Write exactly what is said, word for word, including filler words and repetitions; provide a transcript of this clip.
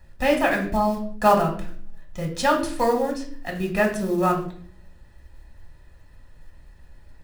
Peter and Paul got up. They jumped forward and began to run.